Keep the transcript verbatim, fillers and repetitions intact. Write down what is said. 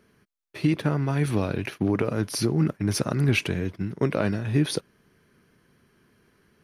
Peter Maywald wurde als Sohn eines Angestellten und einer Hilfs